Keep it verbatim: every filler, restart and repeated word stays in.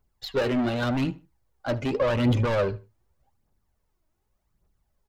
were in Miami at the Orange Bowl.